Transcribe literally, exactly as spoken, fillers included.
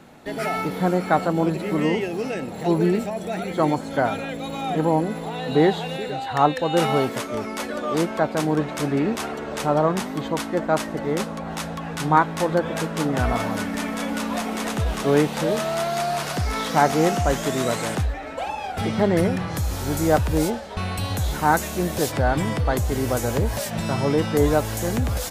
এখানে কাঁচামরিচগুলো খুবই চমৎকার এবং বেশ ঝাল পদের হয়ে থাকে। এই কাঁচামরিচগুলি সাধারণ কৃষকের কাছ থেকে মাঠ পর্যায় থেকে কিনে আনা হয়। রয়েছে শাকের পাইকারি বাজার। এখানে যদি আপনি শাক কিনতে চান পাইকারি বাজারে তাহলে পেয়ে যাচ্ছেন